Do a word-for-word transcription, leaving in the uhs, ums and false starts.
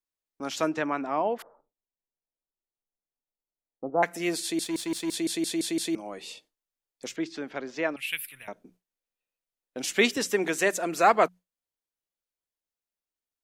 Und dann stand der Mann auf. Dann sagte Jesus zu euch. Er spricht zu den Pharisäern und Schriftgelehrten. Dann spricht es dem Gesetz am Sabbat.